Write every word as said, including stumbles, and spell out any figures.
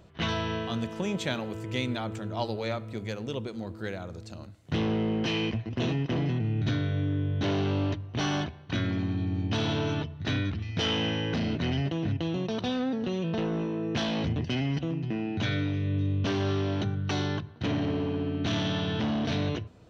On the clean channel with the gain knob turned all the way up, you'll get a little bit more grit out of the tone.